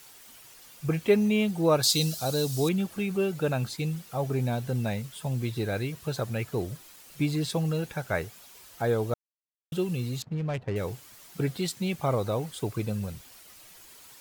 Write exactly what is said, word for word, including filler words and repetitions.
ब्रिटेननि गुवारसिन आरो बयनिख्रुयबो गोनांसिन आवग्रिना दोननाय संबिजिरारि फोसाबनायखौ बिजिरसंनो थाखाय आय'गआ जिगुजौ नैजिस्नि मायथाइयाव ब्रिटिशनि भारतआव सौफैदोंमोन।